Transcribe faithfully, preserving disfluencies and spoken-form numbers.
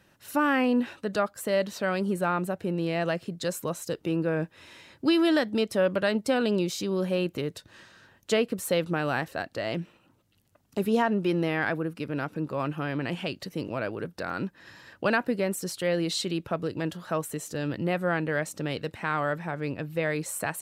Fine, the doc said, throwing his arms up in the air like he'd just lost at bingo. We will admit her, but I'm telling you she will hate it. Jacob saved my life that day. If he hadn't been there, I would have given up and gone home, and I hate to think what I would have done. When up against Australia's shitty public mental health system, never underestimate the power of having a very sassy